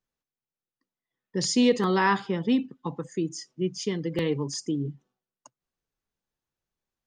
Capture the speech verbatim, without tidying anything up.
Der siet in laachje ryp op 'e fyts dy't tsjin de gevel stie.